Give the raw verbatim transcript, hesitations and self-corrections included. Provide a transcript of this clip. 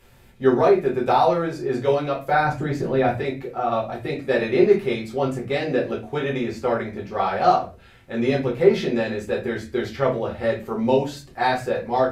You're right that the dollar is, is going up fast recently. I think, uh, I think that it indicates, once again, that liquidity is starting to dry up. And the implication then is that there's, there's trouble ahead for most asset markets.